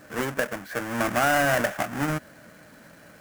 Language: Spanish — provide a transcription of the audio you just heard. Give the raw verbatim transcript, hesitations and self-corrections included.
Rita con ser mi mamá, la familia,